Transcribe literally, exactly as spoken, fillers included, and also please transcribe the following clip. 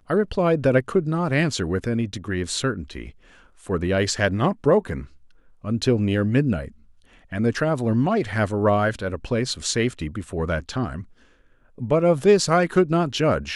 I replied that I could not answer with any degree of certainty, for the ice had not broken until near midnight, and the traveler might have arrived at a place of safety before that time, but of this I could not judge,